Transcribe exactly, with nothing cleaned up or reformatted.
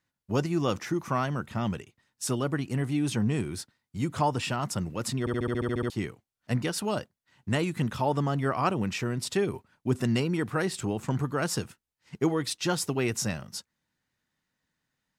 Whether you love true crime or comedy, celebrity interviews or news, you call the shots on what's in your queue. And guess what? Now you can call them on your auto insurance too, with the Name Your Price tool from Progressive. It works just the way it sounds.